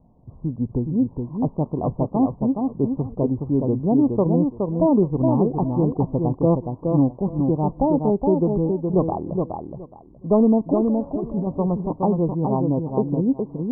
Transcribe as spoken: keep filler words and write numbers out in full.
Sud du pays, الشرق الأوسط et sources qualifiées de bien informés dans le journal affirment que cet accord ne constituera pas un traité de paix global. Dans le même contexte, une information Al Jazeera Net écrit